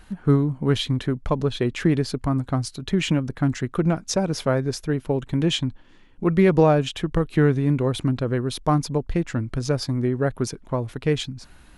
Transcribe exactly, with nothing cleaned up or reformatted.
who, wishing to publish a treatise upon the constitution of the country, could not satisfy this threefold condition, would be obliged to procure the endorsement of a responsible patron possessing the requisite qualifications.